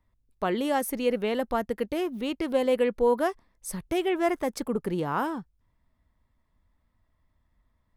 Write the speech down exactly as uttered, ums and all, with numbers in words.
பள்ளி ஆசிரியர் வேல பாத்துக்கிட்டே வீட்டு வேலைகள் போக சட்டைகள் வேற தச்சு குடுக்கறியா?